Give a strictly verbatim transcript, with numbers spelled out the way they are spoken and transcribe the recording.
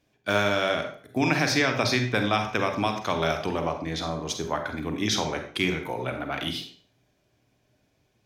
Kun he sieltä sitten lähtevät matkalle ja tulevat niin sanotusti vaikka niin kuin isolle kirkolle nämä ihmiset,